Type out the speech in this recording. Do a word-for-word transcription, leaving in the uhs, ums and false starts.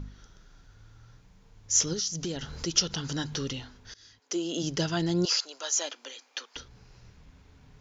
Слышь, Сбер, ты че там в натуре? Ты и давай на них не базарь, блядь, тут.